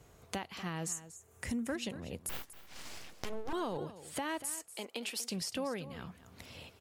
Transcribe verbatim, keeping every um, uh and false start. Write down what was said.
that has conversion rates. And whoa, that's an interesting story now.